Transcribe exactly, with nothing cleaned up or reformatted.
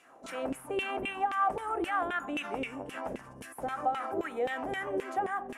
Şemsiyeni yağmur yağabilir, sabah uyanınca